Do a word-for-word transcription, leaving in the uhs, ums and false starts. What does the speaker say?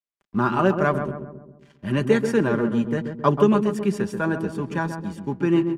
Má ale pravdu. Hned jak se narodíte, automaticky se stanete součástí skupiny